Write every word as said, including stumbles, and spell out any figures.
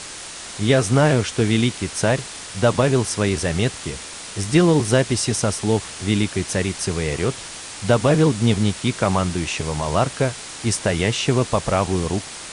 Я знаю, что великий царь добавил свои заметки, сделал записи со слов великой царицы Ваерет, добавил дневники командующего Маларка и стоящего по правую руку